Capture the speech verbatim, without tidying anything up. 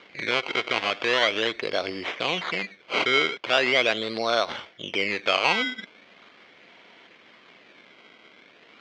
Donc aucun rapport avec la résistance. Feu, trahir la mémoire de mes parents.